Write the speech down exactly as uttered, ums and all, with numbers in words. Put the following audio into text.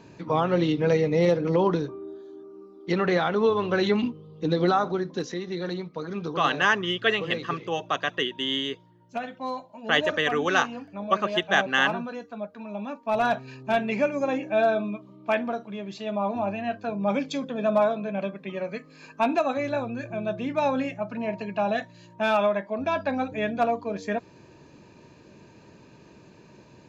வானொலி நிலைய நேயர்களோடு என்னுடைய அனுபவங்களையும் இந்த விழா குறித்த செய்திகளையும் பகிர்ந்து கொள்ள ก่อนหน้านี้ก็ยังเห็นทำตัวปกติดีใครจะไปรู้ล่ะว่าเขาคิดแบบนั้นபாரம்பரியத்தை மட்டுமல்லாம பல நிகழ்வுகளை பயன்படக்கூடிய விஷயமாகவும் அதே நேரத்தில் மகிழ்ச்சியூட்டும் விதமாக வந்து நடைபெற்றுகிறது. அந்த வகையில வந்து அந்த தீபாவளி அப்படின்னு எடுத்துக்கிட்டாலே அதோட கொண்டாட்டங்கள் எந்த அளவுக்கு ஒரு சிறப்பு